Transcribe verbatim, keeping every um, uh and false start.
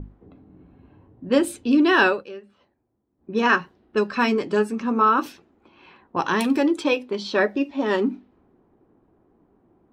This, you know, is, yeah, the kind that doesn't come off. Well, I'm going to take this Sharpie pen